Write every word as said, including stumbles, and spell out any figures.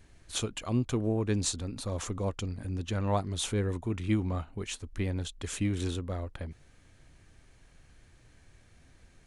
Such untoward incidents are forgotten in the general atmosphere of good humour which the pianist diffuses about him.